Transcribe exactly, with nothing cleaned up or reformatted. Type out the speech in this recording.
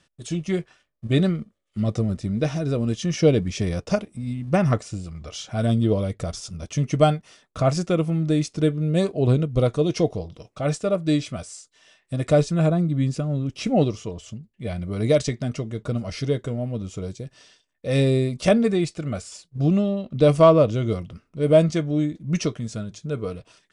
Çünkü benim matematiğimde her zaman için şöyle bir şey yatar. Ben haksızımdır herhangi bir olay karşısında. Çünkü ben karşı tarafımı değiştirebilme olayını bırakalı çok oldu. Karşı taraf değişmez. Yani karşımda herhangi bir insan olur, kim olursa olsun. Yani böyle gerçekten çok yakınım, aşırı yakınım olmadığı sürece e, kendini değiştirmez. Bunu defalarca gördüm. Ve bence bu birçok insan için de böyle.